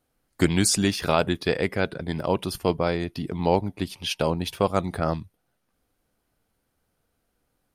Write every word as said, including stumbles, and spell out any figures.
Genüsslich radelte Eckart an den Autos vorbei, die im morgendlichen Stau nicht vorankamen.